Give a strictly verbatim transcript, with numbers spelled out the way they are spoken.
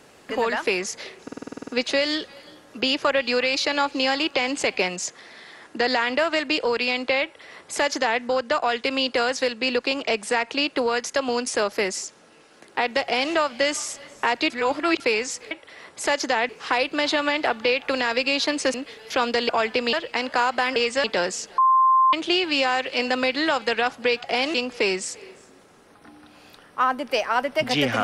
hold phase, which will be for a duration of nearly ten seconds. The lander will be oriented such that both the altimeters will be looking exactly towards the moon's surface. At the end of this attitude phase, such that height measurement update to navigation system from the altimeter and car band laser meters. Currently, we are in the middle of the rough break ending phase. Aditya Aditya